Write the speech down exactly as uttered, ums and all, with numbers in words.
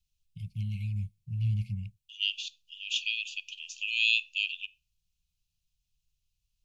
يكون لعيبة الليلة كده.